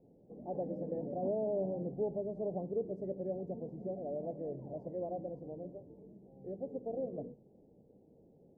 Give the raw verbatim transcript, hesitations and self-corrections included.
Hasta que se me entrabó, me pudo pasar solo Juan Cruz, pensé que perdía muchas posiciones, la verdad que la saqué barata en ese momento. Y después fue correrla.